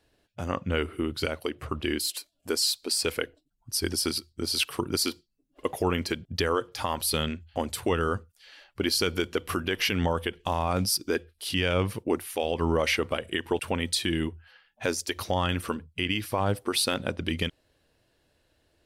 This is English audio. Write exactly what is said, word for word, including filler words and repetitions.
I don't know who exactly produced this specific. Let's see. This is this is this is according to Derek Thompson on Twitter. But he said that the prediction market odds that Kiev would fall to Russia by April twenty-second has declined from eighty-five percent at the beginning